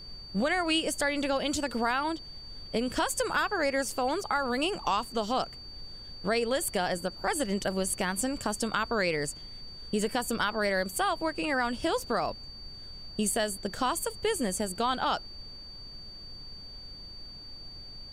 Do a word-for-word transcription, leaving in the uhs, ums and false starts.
Winter wheat is starting to go into the ground, and custom operators' phones are ringing off the hook. Ray Liska is the president of Wisconsin Custom Operators. He's a custom operator himself working around Hillsboro. He says the cost of business has gone up.